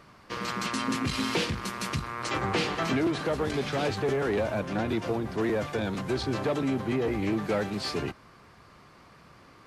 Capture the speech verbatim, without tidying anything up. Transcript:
News covering the tri-state area at ninety point three F M. This is W B A U Garden City.